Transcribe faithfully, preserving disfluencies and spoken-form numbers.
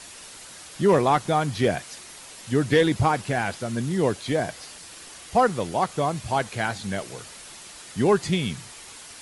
You are Locked On Jets, your daily podcast on the New York Jets, part of the Locked On Podcast Network, your team